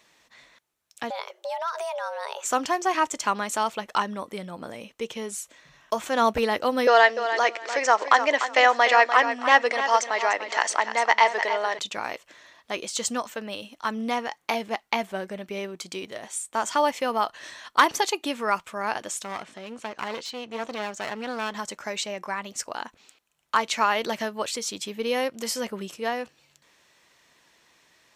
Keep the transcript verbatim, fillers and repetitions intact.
I don't know, you're not the anomaly. Sometimes I have to tell myself, like, I'm not the anomaly, because often I'll be like, oh my god, I'm like, like, for example, I'm gonna fail my driving, I'm never gonna pass my driving test, I'm never ever gonna learn to drive. Like, it's just not for me. I'm never, ever, ever going to be able to do this. That's how I feel about... I'm such a giver-upper at the start of things. Like, I literally... The other day, I was like, I'm going to learn how to crochet a granny square. I tried. Like, I watched this YouTube video. This was, like, a week ago.